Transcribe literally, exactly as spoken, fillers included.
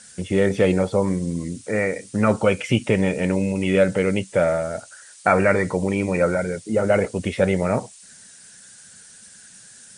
coincidencia y no son, eh, no coexisten en, en un ideal peronista hablar de comunismo y hablar de, y hablar de justicialismo, ¿no?